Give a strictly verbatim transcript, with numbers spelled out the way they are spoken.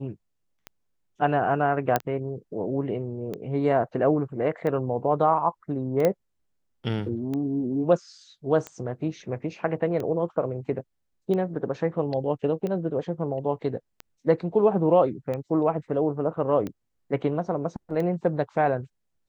مم. انا انا ارجع تاني واقول ان هي في الاول وفي الاخر الموضوع ده عقليات مم. وبس وبس مفيش مفيش حاجه تانية نقول اكتر من كده. في ناس بتبقى شايفه الموضوع كده وفي ناس بتبقى شايفه الموضوع كده، لكن كل واحد ورأيه، فاهم؟ كل واحد في الاول وفي الاخر رأيه. لكن مثلا مثلا لان انت ابنك فعلا